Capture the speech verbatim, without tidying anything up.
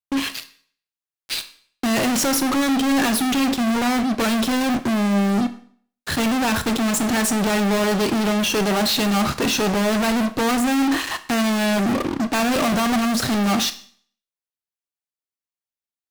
احساس میکنم که از اونجایی که حالا با اینکه خیلی وقتی که مثلا تصمیم‌گیری وارد ایران شده و شناخته شده، ولی بازم برای آدم هنوز خیلی ناش